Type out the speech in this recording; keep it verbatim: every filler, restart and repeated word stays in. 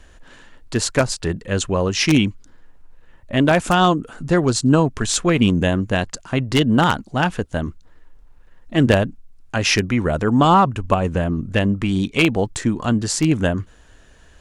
disgusted as well as she, and I found there was no persuading them that I did not laugh at them, and that I should be rather mobbed by them than be able to undeceive them.